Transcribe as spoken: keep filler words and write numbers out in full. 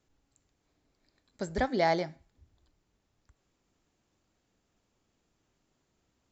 поздравляли